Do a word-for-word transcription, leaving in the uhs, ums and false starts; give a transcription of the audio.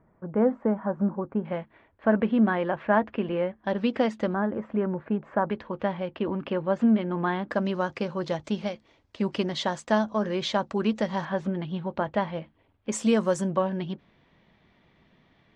देर से हज़म होती है। फरबही माइल अफराद के लिए अरवी का इस्तेमाल इसलिए मुफीद साबित होता है कि उनके वज़न में नुमायाँ कमी वाक़ हो जाती है, क्योंकि नशास्ता और रेशा पूरी तरह हज़म नहीं हो पाता है, इसलिए वज़न बढ़ नहीं